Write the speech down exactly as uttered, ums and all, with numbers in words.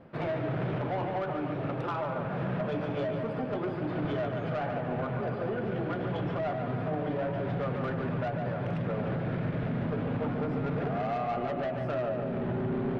And more importantly, the power of A T X. Let's take a listen to the, uh, the track that we're working with. So here's the original track before we actually start breaking back down. So let's listen to this. Uh, I love that sub.